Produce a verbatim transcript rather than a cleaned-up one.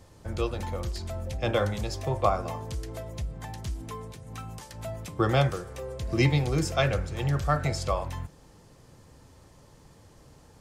and building codes, and our municipal bylaw. Remember, leaving loose items in your parking stall